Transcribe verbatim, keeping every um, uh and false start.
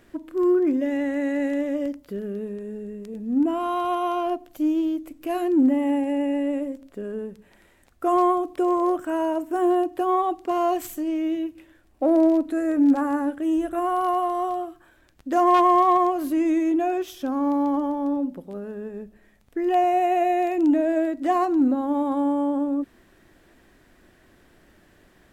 Poulette, ma petite canette, quand t'auras vingt ans passés, on te mariera dans une chambre pleine d'amants.